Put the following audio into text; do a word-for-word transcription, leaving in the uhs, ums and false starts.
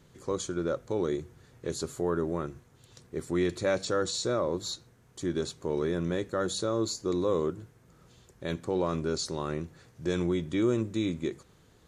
closer to that pulley, it's a four to one. If we attach ourselves to this pulley and make ourselves the load and pull on this line, then we do indeed get